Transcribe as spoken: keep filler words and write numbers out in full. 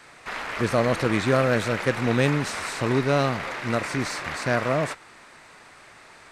Des de la nostra visió, en aquests moments, saluda Narcís Serra.